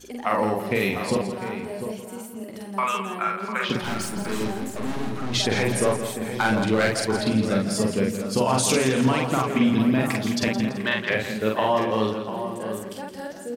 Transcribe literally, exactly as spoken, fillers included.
are okay. So, okay. So, the heads up and your expertise on the subject. So Australia might not be the metal technique that all